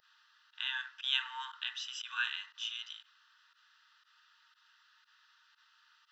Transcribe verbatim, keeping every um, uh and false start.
V M O M C C Y and G A D.